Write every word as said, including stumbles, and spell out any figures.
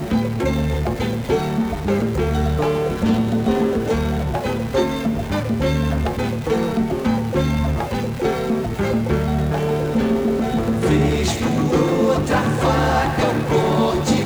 Fiz por outra faca, corte